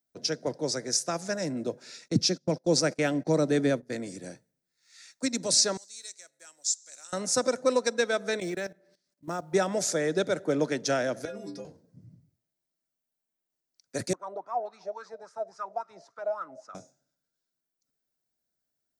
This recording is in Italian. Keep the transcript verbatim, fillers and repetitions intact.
c'è qualcosa che sta avvenendo e c'è qualcosa che ancora deve avvenire. Quindi possiamo dire che abbiamo speranza per quello che deve avvenire, ma abbiamo fede per quello che già è avvenuto. Perché quando Paolo dice voi siete stati salvati in speranza,